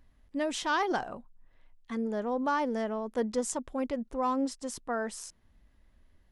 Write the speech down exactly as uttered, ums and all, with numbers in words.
no Shiloh, and little by little the disappointed throngs disperse.